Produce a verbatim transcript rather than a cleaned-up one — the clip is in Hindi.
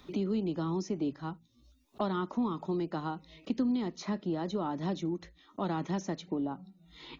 ती हुई निगाहों से देखा और आंखों आंखों में कहा कि तुमने अच्छा किया जो आधा झूठ और आधा सच बोला।